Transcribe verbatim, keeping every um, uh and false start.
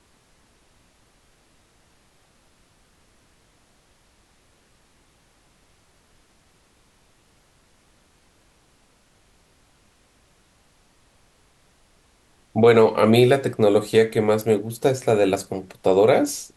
Bueno, a mí la tecnología que más me gusta es la de las computadoras